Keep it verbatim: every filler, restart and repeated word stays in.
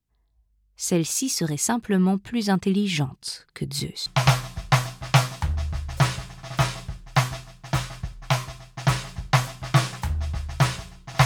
Celle-ci serait simplement plus intelligente que Zeus.